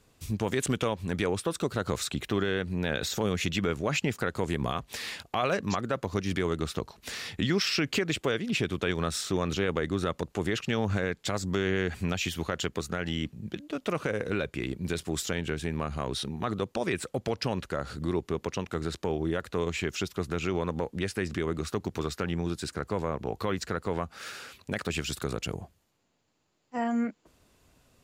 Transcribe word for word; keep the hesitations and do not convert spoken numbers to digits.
powiedzmy to białostocko-krakowski, który swoją siedzibę właśnie w Krakowie ma, ale Magda pochodzi z Białegostoku. Już kiedyś pojawili się tutaj u nas u Andrzeja Bajguza pod powierzchnią. Czas, by nasi słuchacze poznali to trochę lepiej zespół Strangers in My House. Magdo, powiedz o początkach grupy, o początkach zespołu, jak to się wszystko zdarzyło, no bo jesteś z Białegostoku, pozostali muzycy z Krakowa albo okolic Krakowa. Jak to się wszystko zaczęło? Um.